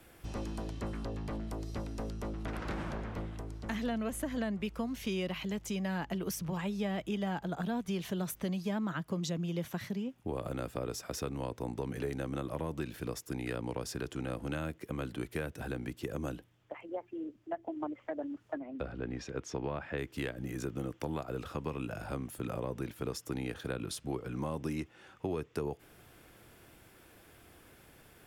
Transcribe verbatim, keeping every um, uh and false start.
أهلا وسهلا بكم في رحلتنا الأسبوعية إلى الأراضي الفلسطينية. معكم جميل فخري وأنا فارس حسن، وتنضم إلينا من الأراضي الفلسطينية مراسلتنا هناك أمل دويكات. أهلا بك أمل. تحياتي لكم وللسادة المستمعين. أهلا، يسعد صباحك. يعني إذا بدنا نطلع على الخبر الأهم في الأراضي الفلسطينية خلال الأسبوع الماضي هو التوقف